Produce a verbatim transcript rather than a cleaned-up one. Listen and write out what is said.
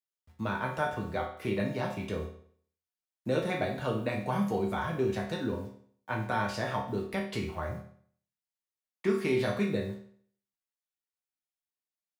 mà anh ta thường gặp khi đánh giá thị trường. Nếu thấy bản thân đang quá vội vã đưa ra kết luận, anh ta sẽ học được cách trì hoãn. Trước khi ra quyết định,